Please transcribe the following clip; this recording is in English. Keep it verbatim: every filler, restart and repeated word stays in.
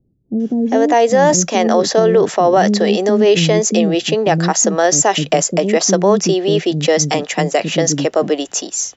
Advertisers can also look forward to innovations in reaching their customers such as addressable T V features and transactions capabilities.